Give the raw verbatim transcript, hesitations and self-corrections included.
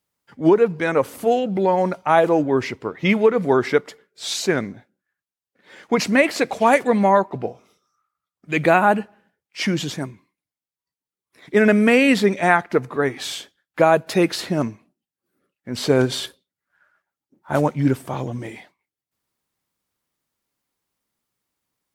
would have been a full-blown idol worshiper. He would have worshipped sin, which makes it quite remarkable that God chooses him. In an amazing act of grace, God takes him and says, I want you to follow me.